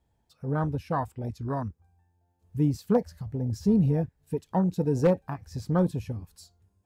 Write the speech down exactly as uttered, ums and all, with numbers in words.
around the shaft later on. These flex couplings seen here fit onto the Z-axis motor shafts.